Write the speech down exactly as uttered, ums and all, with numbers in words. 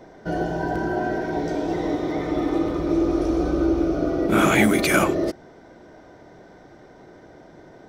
Oh, here we go.